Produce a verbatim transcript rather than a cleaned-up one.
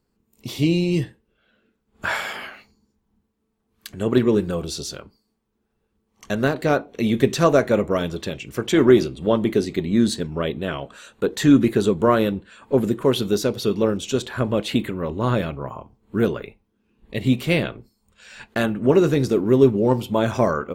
he, nobody really notices him. And that got, you could tell that got O'Brien's attention for two reasons. One, because he could use him right now, but two, because O'Brien, over the course of this episode, learns just how much he can rely on Rom, really. And he can. And one of the things that really warms my heart